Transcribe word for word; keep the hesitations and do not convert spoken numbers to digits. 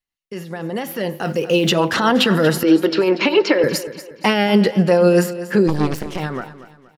is reminiscent of the age-old controversy between painters and those who use the camera.